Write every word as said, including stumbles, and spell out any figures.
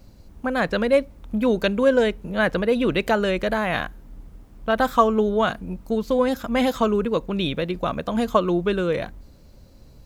มันอาจจะไม่ได้อยู่กันด้วยเลยอาจจะไม่ได้อยู่ด้วยกันเลยก็ได้อะแล้วถ้าเขารู้อ่ะกูสู้ไม่ไม่ให้เขารู้ดีกว่ากูหนีไปดีกว่าไม่ต้องให้เขารู้ไปเลยอ่ะ